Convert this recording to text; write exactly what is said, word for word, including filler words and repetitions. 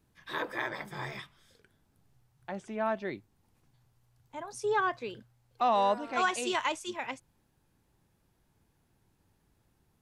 I'm coming for you. I see Audrey. I don't see Audrey. Oh, look! Oh, I, I see her. I see her. I see